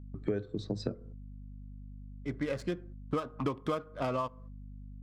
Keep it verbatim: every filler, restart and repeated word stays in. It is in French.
peut être sincère. Et puis, est-ce que toi, donc toi, alors,